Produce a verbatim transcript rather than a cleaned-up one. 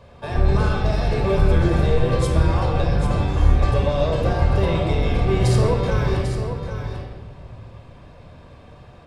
And my daddy with her head smiled down. The love that they gave me so kind, so kind.